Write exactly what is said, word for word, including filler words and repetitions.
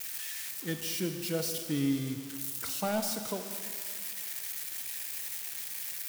It should just be classical